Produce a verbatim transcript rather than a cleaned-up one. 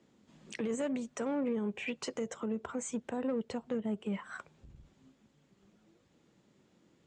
Les habitants lui imputent d'être le principal auteur de la guerre.